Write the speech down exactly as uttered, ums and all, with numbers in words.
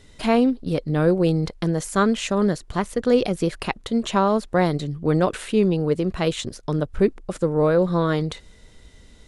came, yet no wind, and the sun shone as placidly as if Captain Charles Brandon were not fuming with impatience on the poop of the Royal Hind.